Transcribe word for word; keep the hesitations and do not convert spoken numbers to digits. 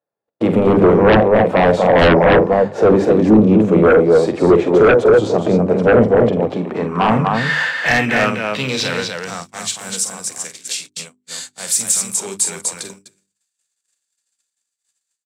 giving you the wrong advice or right service that you need for your, your situation. So that's also something that's very important to keep in mind. And um, the thing is, Aaron, uh, Manchester United sounds exactly cheap. You know, I've seen some quotes in the content